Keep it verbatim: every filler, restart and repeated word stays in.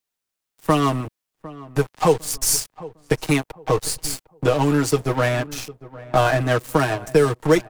from the hosts, the camp hosts, the owners of the ranch, uh, and their friends. They're a great